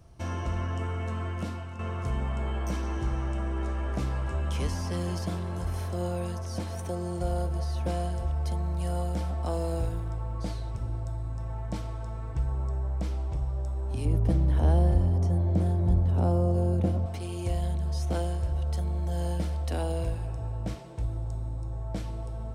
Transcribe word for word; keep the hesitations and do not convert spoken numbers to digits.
Kisses on the foreheads if the love is wrapped in your arms. You've been hiding them in hollowed out pianos left in the dark.